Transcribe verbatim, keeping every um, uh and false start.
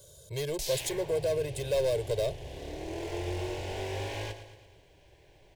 మీరు పశ్చిమ గోదావరి జిల్లా వారు కదా?